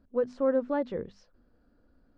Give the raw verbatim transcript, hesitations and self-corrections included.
What sort of ledgers?